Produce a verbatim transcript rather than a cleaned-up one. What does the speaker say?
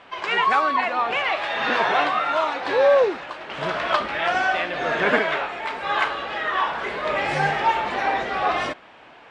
I'm telling you, dog. Get it! Woo! Stand up.